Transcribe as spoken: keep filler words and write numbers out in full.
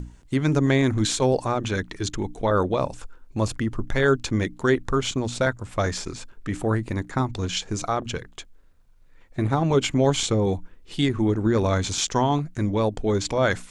Even the man whose sole object is to acquire wealth must be prepared to make great personal sacrifices before he can accomplish his object. And how much more so he who would realize a strong and well-poised life